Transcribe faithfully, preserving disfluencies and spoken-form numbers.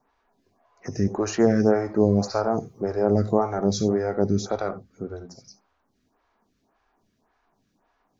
Eta ikusia eta egitua bazara, berehalakoan arazo bilakatu zara eurentzat.